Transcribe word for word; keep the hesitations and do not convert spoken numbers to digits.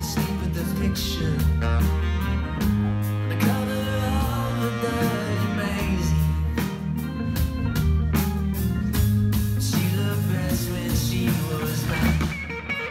Sleep with the fiction, the cover of a dirty magazine. She looked best when she was back.